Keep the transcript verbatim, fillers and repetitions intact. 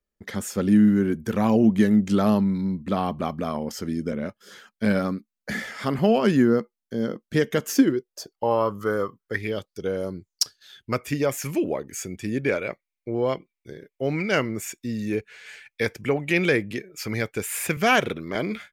Kasvalur, Draugen, Glam, bla bla bla och så vidare. Eh, han har ju eh, pekats ut av, eh, vad heter det, Mattias Våg sedan tidigare. Och eh, omnämns i ett blogginlägg som heter Svärmen.